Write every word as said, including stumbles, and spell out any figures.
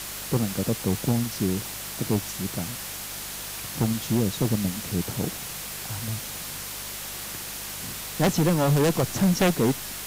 都能夠得到光照，得到指教。奉主耶穌嘅名祈禱，阿們。有一次咧，我去一個親戚屋企